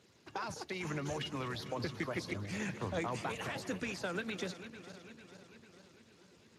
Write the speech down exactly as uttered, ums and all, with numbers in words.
Ask Steve an emotionally responsive question. I'll back it has to be so. Let me just...